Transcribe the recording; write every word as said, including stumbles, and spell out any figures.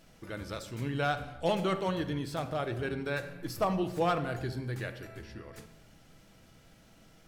organizasyonuyla on dört on yedi Nisan tarihlerinde İstanbul Fuar Merkezi'nde gerçekleşiyor.